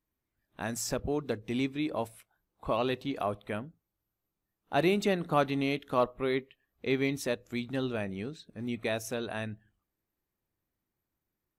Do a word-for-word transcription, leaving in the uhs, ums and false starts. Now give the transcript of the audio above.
and support the delivery of quality outcome. Arrange and coordinate corporate events at regional venues in Newcastle and